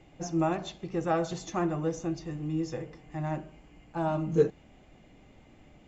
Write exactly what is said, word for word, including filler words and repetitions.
as much because I was just trying to listen to the music, and I um, the